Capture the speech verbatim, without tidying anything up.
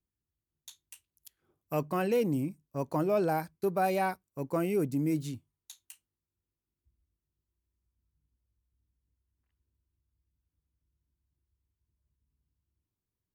ọ̀kan lénìí, ọ̀kan lọ́la, tó bá yá, ọ̀kan yóò di méjì.